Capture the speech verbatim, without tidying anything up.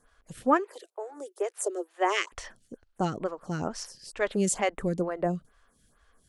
If one could only get some of that, thought Little Klaus, stretching his head toward the window.